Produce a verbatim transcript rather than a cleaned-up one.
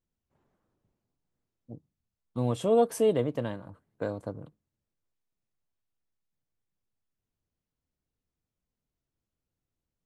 もう小学生以来見てないな、復活は多分。